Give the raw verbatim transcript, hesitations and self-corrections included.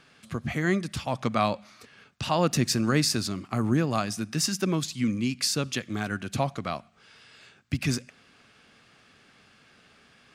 Preparing to talk about politics and racism, I realized that this is the most unique subject matter to talk about because